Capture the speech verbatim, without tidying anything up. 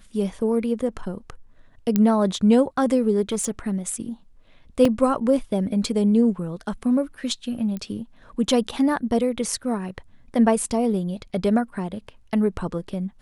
the authority of the Pope, acknowledged no other religious supremacy. They brought with them into the New World a form of Christianity which I cannot better describe than by styling it a democratic and republican